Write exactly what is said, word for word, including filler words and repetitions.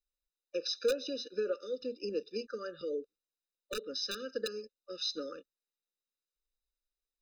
Ekskurzjes wurde altyd yn it wykein holden, op in saterdei of snein.